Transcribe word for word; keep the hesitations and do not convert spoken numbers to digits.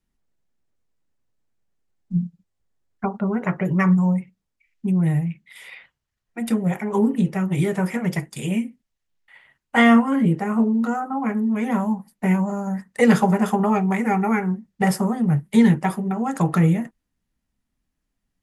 Không, tôi mới tập được năm thôi, nhưng mà nói chung là ăn uống thì tao nghĩ là tao khá là chặt chẽ. Tao á, thì tao không có nấu ăn mấy đâu, tao ờ, ý là không phải tao không nấu ăn mấy, tao nấu ăn đa số, nhưng mà ý là tao không nấu quá cầu kỳ á.